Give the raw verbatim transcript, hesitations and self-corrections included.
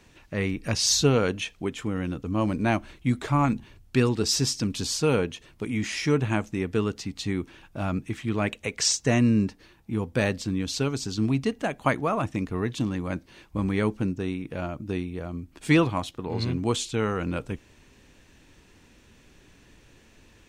a, a surge, which we're in at the moment. Now, you can't build a system to surge, but you should have the ability to, um, if you like, extend your beds and your services. And we did that quite well, I think, originally when, when we opened the uh, the um, field hospitals mm-hmm. in Worcester and at the